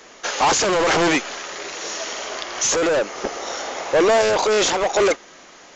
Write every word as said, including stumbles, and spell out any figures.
عسل يا ابو حبيبي. سلام. والله يا اخويا مش حابب اقول لك